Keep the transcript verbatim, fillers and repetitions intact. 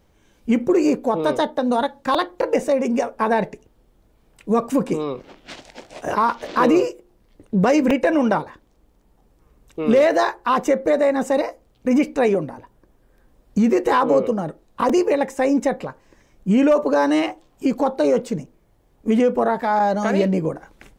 ఇప్పుడు ఈ కొత్త చట్టం ద్వారా కలెక్టర్ డిసైడింగ్ అథారిటీ వక్ఫ్కి అది బై రిటర్న్ ఉండాలి, లేదా ఆ చెప్పేదైనా సరే రిజిస్టర్ అయ్యి ఉండాలి. ఇది తేబోతున్నారు. అది వీళ్ళకి సహించట్లా. ఈలోపుగానే ఈ కొత్తవి వచ్చినాయి, విజయపుర ఇవన్నీ కూడా.